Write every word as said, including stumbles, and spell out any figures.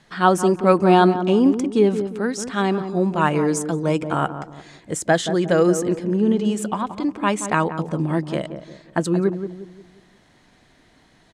Housing program aimed to give first-time homebuyers a leg up, especially those in communities often priced out of the market, as we re-